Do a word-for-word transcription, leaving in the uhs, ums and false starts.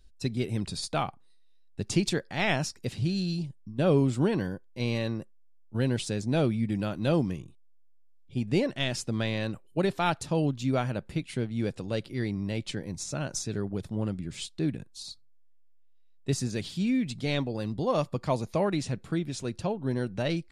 to get him to stop. The teacher asks if he knows Renner, and Renner says, "No, you do not know me." He then asks the man, "What if I told you I had a picture of you at the Lake Erie Nature and Science Center with one of your students?" This is a huge gamble and bluff because authorities had previously told Renner they